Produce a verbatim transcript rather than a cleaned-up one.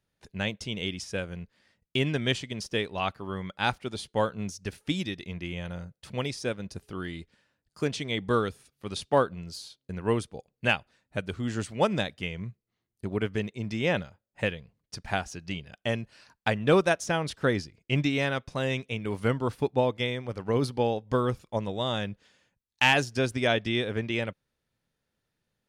nineteen eighty-seven, in the Michigan State locker room after the Spartans defeated Indiana twenty-seven to three, clinching a berth for the Spartans in the Rose Bowl. Now, had the Hoosiers won that game, it would have been Indiana heading to Pasadena. And I know that sounds crazy. Indiana playing a November football game with a Rose Bowl berth on the line, as does the idea of Indiana